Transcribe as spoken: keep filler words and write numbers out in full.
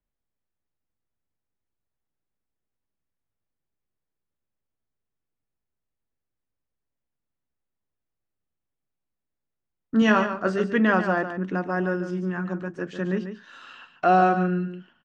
Ja, also ich bin ja seit mittlerweile sieben Jahren komplett selbstständig. Ähm,